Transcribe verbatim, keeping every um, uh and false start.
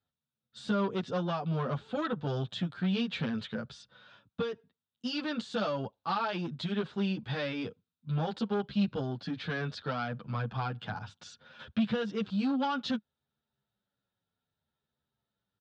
So it's a lot more affordable to create transcripts. But even so, I dutifully pay multiple people to transcribe my podcasts. Because if you want to